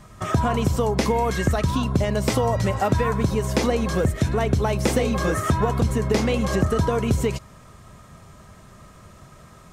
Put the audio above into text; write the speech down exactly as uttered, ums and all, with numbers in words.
Honey so gorgeous, I keep an assortment of various flavors, like lifesavers. Welcome to the majors, the thirty-six